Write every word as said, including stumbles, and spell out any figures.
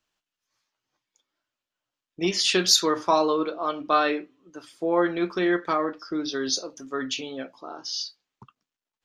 These ships were followed on by the four nuclear-powered cruisers of the "Virginia" class.